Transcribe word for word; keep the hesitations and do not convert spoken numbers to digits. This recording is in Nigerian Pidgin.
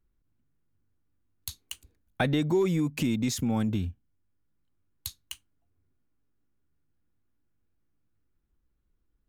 I dey go U K dis Monday.